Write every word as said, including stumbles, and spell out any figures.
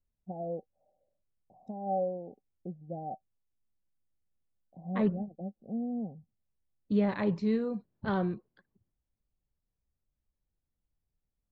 how how is that? How, I yeah, that's mm, yeah, I do. Um,